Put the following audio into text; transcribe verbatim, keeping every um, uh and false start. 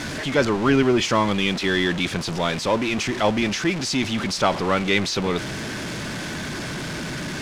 You guys are really, really strong on the interior defensive line, so I'll be intri I'll be intrigued to see if you can stop the run game, similar to